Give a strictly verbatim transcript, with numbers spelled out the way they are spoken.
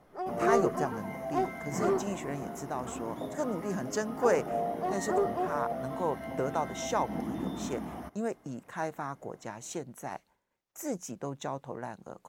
他有这样的努力，可是经济学人也知道说这个努力很珍贵，但是恐怕能够得到的效果很有限，因为以开发国家现在自己都焦头烂额，